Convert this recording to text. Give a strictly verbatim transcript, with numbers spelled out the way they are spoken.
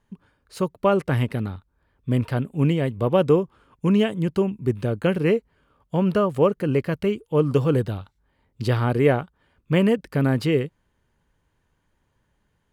ᱥᱚᱠᱯᱟᱞ ᱛᱟᱦᱮᱸ ᱠᱟᱱᱟ, ᱢᱮᱱᱠᱷᱟᱱ ᱩᱱᱤ ᱟᱡ ᱵᱟᱵᱟ ᱫᱚ ᱩᱱᱤᱭᱟᱜ ᱧᱩᱛᱩᱢ ᱵᱤᱨᱫᱟᱹᱜᱟᱲ ᱨᱮ ᱚᱢᱫᱟᱣᱮᱠᱨ ᱞᱮᱠᱟᱛᱮᱭ ᱚᱞ ᱫᱚᱦᱚ ᱞᱮᱫᱟ, ᱡᱟᱦᱟᱸ ᱨᱮᱭᱟᱜ ᱢᱮᱱᱮᱫ ᱠᱟᱱᱟ ᱡᱮ